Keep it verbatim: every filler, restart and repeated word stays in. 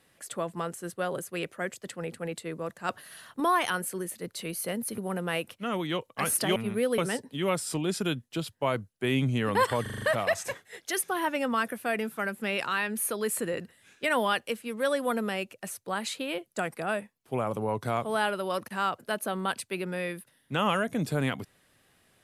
next twelve months as well as we approach the twenty twenty-two World Cup. My unsolicited two cents, if you want to make no, well, you're, a statement, you really meant. You are solicited just by being here on the podcast. Just by having a microphone in front of me, I am solicited. You know what? If you really want to make a splash here, don't go. Pull out of the World Cup. Pull out of the World Cup. That's a much bigger move. No, I reckon turning up with